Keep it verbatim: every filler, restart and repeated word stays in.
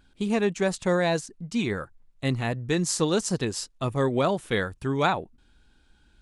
He had addressed her as dear and had been solicitous of her welfare throughout.